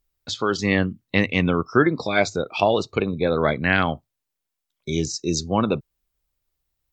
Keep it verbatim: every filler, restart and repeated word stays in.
transfers in, and, and the recruiting class that Hall is putting together right now is is one of the